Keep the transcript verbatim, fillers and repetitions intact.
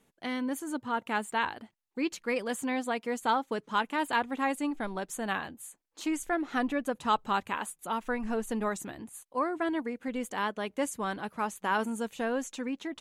And this is a podcast ad. Reach great listeners like yourself with podcast advertising from Libsyn Ads. Choose from hundreds of top podcasts offering host endorsements, or run a reproduced ad like this one across thousands of shows to reach your